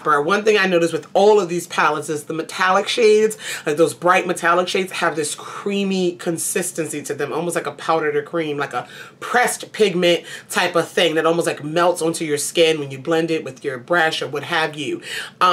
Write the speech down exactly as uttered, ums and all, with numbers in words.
One thing I noticed with all of these palettes is the metallic shades, like those bright metallic shades, have this creamy consistency to them, almost like a powdered or cream, like a pressed pigment type of thing that almost like melts onto your skin when you blend it with your brush or what have you. Um,